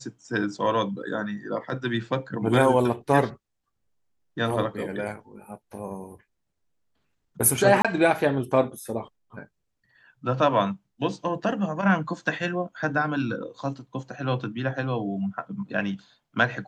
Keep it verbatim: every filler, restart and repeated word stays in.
ست سعرات بقى، يعني لو حد بيفكر لا مجرد ولا التفكير. الطرب. يا طرب نهارك يا ابيض. لهوي على الطرب. بس مش مش اي هت... حد بيعرف يعمل طرب الصراحه. ده طبعا. بص، هو الطرب عباره عن كفته حلوه، حد عامل خلطه كفته حلوه وتتبيله حلوه ومح... يعني ملح